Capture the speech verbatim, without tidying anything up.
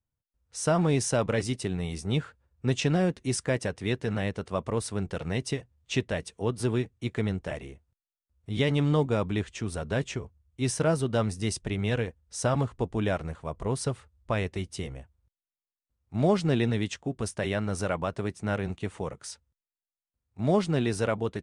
Самые сообразительные из них начинают искать ответы на этот вопрос в интернете, читать отзывы и комментарии. Я немного облегчу задачу и сразу дам здесь примеры самых популярных вопросов по этой теме. Можно ли новичку постоянно зарабатывать на рынке Форекс? Можно ли заработать